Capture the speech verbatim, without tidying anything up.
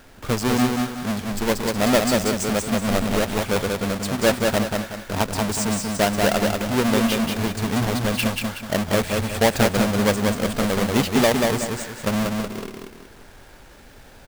Person, die sich mit sowas auseinanderzusetzen, dass man dann die Leute, wenn man zugreifen kann, da hat so ein bisschen sozusagen der Agenturmenschen, zum Inhouse-Menschen ähm, häufig einen Vorteil, wenn man sowas öfter mal so richtig gelaufen ist.